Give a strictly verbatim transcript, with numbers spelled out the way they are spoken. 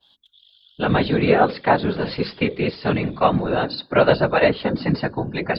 La majoria dels casos de cistitis són incòmodes, però desapareixen sense complicacions.